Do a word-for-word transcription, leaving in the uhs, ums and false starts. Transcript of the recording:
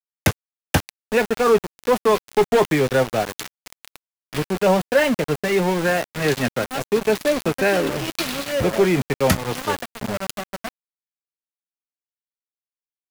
Як то кажуть, просто по попі його треба вдарити. Бо тут загостреньке, то це його вже нижня частина. А тут досив, то це до корінки тому росте.